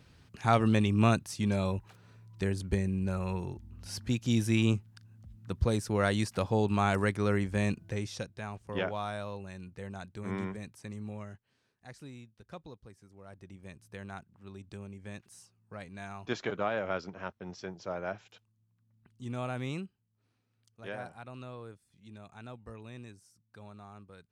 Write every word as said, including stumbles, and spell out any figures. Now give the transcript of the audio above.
however many months, you know, there's been no speakeasy. The place where I used to hold my regular event, they shut down for yeah. a while, and they're not doing mm. events anymore. Actually, the couple of places where I did events, they're not really doing events right now. Disco Dio hasn't happened since I left. You know what I mean? Like, yeah. I, I don't know if, you know, I know Berlin is going on, but